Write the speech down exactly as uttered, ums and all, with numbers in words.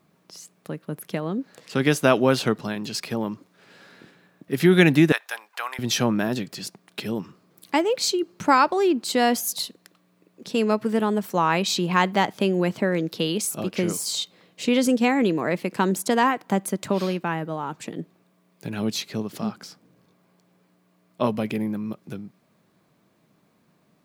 Just like, let's kill him. So I guess that was her plan, just kill him. If you were going to do that, then don't even show him magic, just kill him. I think she probably just came up with it on the fly. She had that thing with her in case oh, because she doesn't care anymore. If it comes to that, that's a totally viable option. Then how would she kill the fox? Oh, by getting the the